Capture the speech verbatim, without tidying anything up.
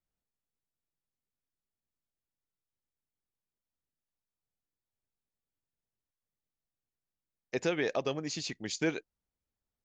E tabii adamın işi çıkmıştır.